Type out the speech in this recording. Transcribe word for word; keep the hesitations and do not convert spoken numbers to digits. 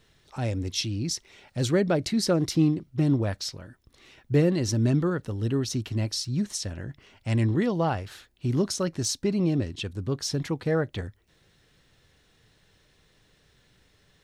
I Am the Cheese, as read by Tucson teen Ben Wexler. Ben is a member of the Literacy Connects Youth Center, and in real life, he looks like the spitting image of the book's central character,